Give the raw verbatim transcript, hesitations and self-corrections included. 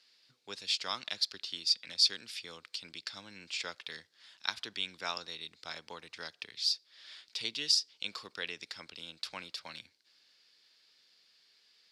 with a strong expertise in a certain field can become an instructor after being validated by a board of directors. Tejas incorporated the company in twenty twenty.